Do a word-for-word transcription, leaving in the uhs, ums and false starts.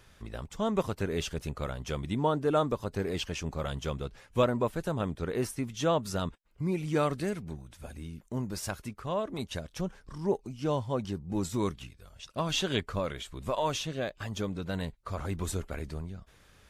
میدم. تو هم به خاطر عشقت این کار انجام میدی. ماندلا هم به خاطر عشقشون کار انجام داد. وارن بافت هم همینطور. استیو جابز هم میلیاردر بود ولی اون به سختی کار میکرد چون رؤیاهای بزرگی داشت. عاشق کارش بود و عاشق انجام دادن کارهای بزرگ برای دنیا.